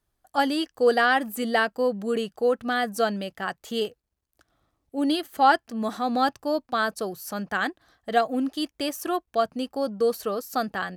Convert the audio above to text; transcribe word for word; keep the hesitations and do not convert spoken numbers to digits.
Ali collar जिल्लाको बुडिकोटमा जन्मेका थिए। उनी फथ मुहम्मदको पाँचौँ सन्तान र उनकी तेस्रो पत्नीको दोस्रो सन्तान